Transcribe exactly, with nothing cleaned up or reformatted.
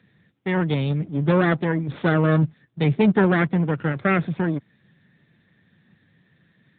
fair game. You go out there, you sell them. They think they're locked into their current processor. You